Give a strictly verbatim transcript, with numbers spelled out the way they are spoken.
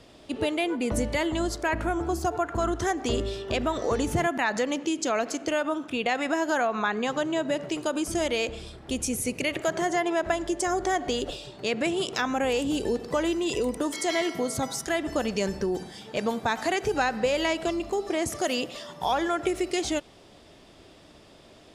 independent digital news platform को support करुथांती एवं ओडिशार राजनीति चलचित्र एवं क्रीड़ा विभागर मान्यगण्य व्यक्ति विषय रे किछि सिक्रेट कथा जानिबा पई कि चाहुथांती एबे ही हमर एही उत्कलिनी यूट्यूब चैनल को सब्सक्राइब करि दियंतु एवं पाखरे थिबा बेल आइकन को प्रेस करी ऑल नोटिफिकेशन